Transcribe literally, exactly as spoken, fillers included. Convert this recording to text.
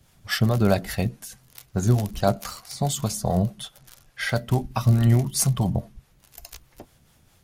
Chemin de la Crête, zéro quatre, cent soixante Château-Arnoux-Saint-Auban